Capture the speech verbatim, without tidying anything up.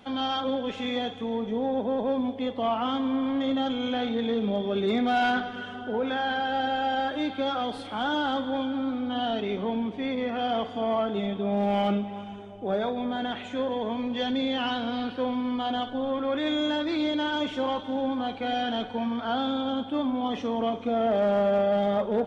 ما أغشيت وجوههم قطعا من الليل مظلما أولئك أصحاب النار هم فيها خالدون ويوم نحشرهم جميعا ثم نقول للذين أشركوا مكانكم أنتم وشركاؤكم